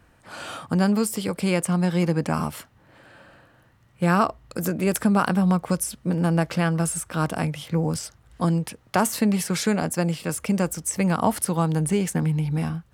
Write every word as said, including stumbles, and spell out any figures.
Und dann wusste ich, okay, jetzt haben wir Redebedarf. Ja, also jetzt können wir einfach mal kurz miteinander klären, was ist gerade eigentlich los. Und das finde ich so schön, als wenn ich das Kind dazu zwinge, aufzuräumen, dann sehe ich es nämlich nicht mehr.